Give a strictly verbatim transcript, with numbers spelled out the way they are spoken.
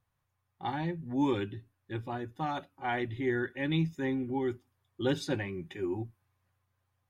I would if I thought I'd hear anything worth listening to.